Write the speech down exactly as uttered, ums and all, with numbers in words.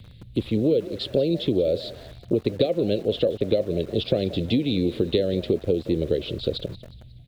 If you would, explain to us what the government, we'll start with the government, is trying to do to you for daring to oppose the immigration system.